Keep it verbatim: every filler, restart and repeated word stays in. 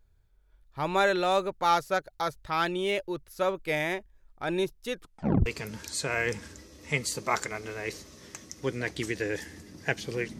हमर लगपासक स्थानीय उत्सवकेँ अनिश्चित So hence the bucket underneath. Wouldn't that give you the absolute